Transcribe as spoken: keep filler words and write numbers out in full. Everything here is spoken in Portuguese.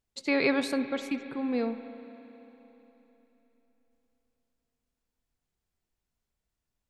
Este é, é bastante parecido com o meu.